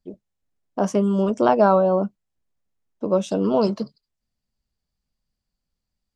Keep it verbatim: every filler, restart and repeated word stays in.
Tá sendo muito legal ela. Tô gostando muito.